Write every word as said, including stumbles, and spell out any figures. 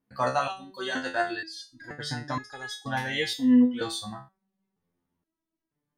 Recorda un collar de perles, representant cadascuna d'elles un nucleòsoma.